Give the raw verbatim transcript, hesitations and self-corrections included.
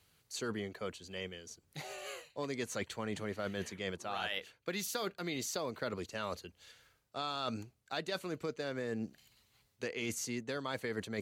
Serbian coach's name is. Only gets like twenty, twenty-five minutes a game. It's odd. Right. But he's so, I mean, he's so incredibly talented. Um, I definitely put them in the eighth seed. They're my favorite to make